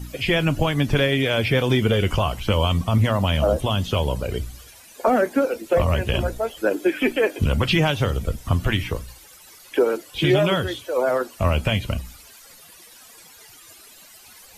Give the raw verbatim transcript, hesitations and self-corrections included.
She had an appointment today. Uh, she had to leave at eight o'clock, so I'm I'm here on my own. Right. I'm flying solo, baby. All right, good. Thanks All right, Dan. My question, then. Yeah, but she has heard of it. I'm pretty sure. Good. She's you a nurse. A great show, Howard. All right, thanks, man.